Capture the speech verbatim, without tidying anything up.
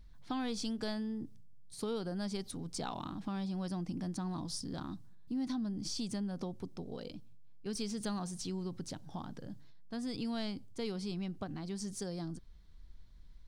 方芮欣跟所有的那些主角啊，方芮欣、魏仲廷跟张老师啊，因为他们戏真的都不多哎、欸，尤其是张老师几乎都不讲话的。但是因为在游戏里面本来就是这样子，